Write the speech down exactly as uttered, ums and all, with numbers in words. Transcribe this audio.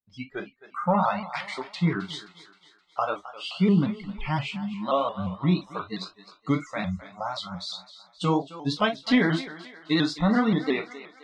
He could cry actual tears out of human compassion, love, and grief for his good friend Lazarus. So, despite the tears, it is primarily a day of